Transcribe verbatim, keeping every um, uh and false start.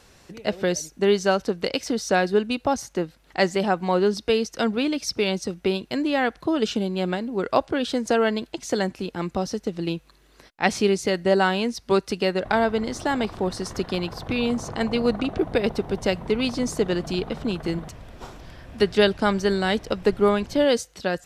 At first, the result of the exercise will be positive, as they have models based on real experience of being in the Arab coalition in Yemen, where operations are running excellently and positively. Asiri said the alliance brought together Arab and Islamic forces to gain experience, and they would be prepared to protect the region's stability if needed. The drill comes in light of the growing terrorist threats